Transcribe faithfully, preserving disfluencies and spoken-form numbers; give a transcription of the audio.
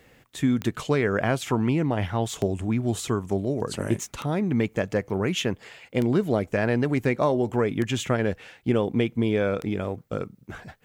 to declare, as for me and my household, we will serve the Lord. Right. It's time to make that declaration and live like that. And then we think, oh, well, great. You're just trying to, you know, make me a, you know, a,